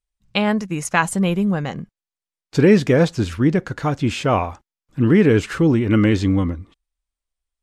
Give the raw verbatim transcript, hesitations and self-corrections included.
and these fascinating women. Today's guest is Rita Kakati Shah, and Rita is truly an amazing woman.